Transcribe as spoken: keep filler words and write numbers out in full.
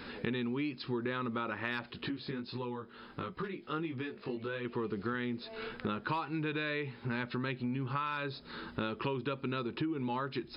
And then wheats were down about a half to two cents lower. A pretty uneventful day for the grains. Uh, cotton today, after making new highs, uh, closed up another two in March at